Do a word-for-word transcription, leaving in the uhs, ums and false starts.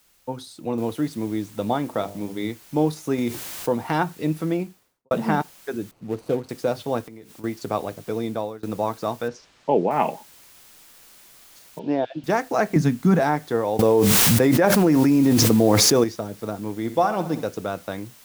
most one of the most recent movies, the Minecraft movie, mostly from half infamy, but mm-hmm. half because it was so successful. I think it reached about like a billion dollars in the box office. Oh wow! Yeah, Jack Black is a good actor, although they definitely leaned into the more silly side for that movie. But I don't think that's a bad thing.